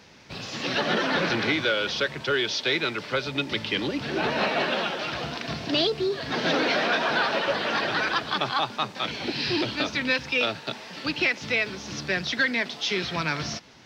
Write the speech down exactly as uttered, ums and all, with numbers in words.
Wasn't he the Secretary of State under President McKinley? Maybe. Mister Nitsky, uh, we can't stand the suspense. You're going to have to choose one of us.